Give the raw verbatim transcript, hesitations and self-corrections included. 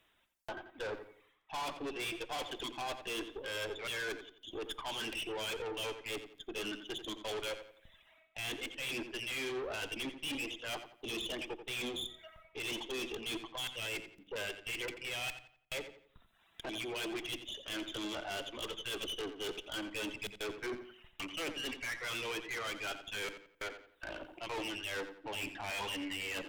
the part of the, the file system path is, uh, is there. It's, it's common to write all lowercase within the system folder, and it contains the new uh, the new theming stuff, the new central themes. It includes a new client uh, data A P I, and U I widgets, and some uh, some other services that I'm going to go through. I'm sorry if there's any background noise here. I got uh, uh, a home in there playing Kyle in the uh,